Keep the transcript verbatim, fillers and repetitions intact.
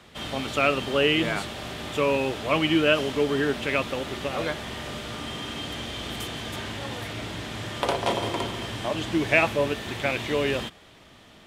on the side of the blades. Yeah. So why don't we do that? We'll go over here and check out the ultrasonic. Okay. I'll just do half of it to kind of show you.